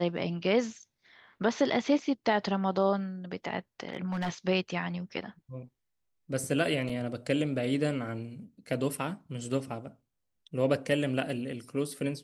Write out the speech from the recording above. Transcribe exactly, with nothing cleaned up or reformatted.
يبقى إنجاز. بس الأساسي بتاعت رمضان، بتاعت المناسبات يعني وكده. بس لا يعني انا بتكلم بعيدا عن كدفعة، مش دفعة بقى، اللي هو بتكلم لا الكلوز فريندز